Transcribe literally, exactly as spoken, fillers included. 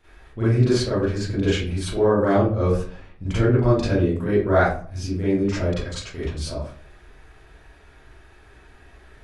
When he discovered his condition, he swore a round oath and turned upon Teddy in great wrath as he vainly tried to extricate himself.